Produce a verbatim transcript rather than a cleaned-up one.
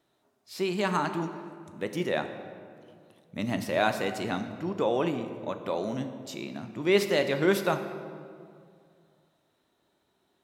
Se, her har du, hvad dit er. Men hans herre sagde til ham, du dårlige og dovne tjener. Du vidste, at jeg høster,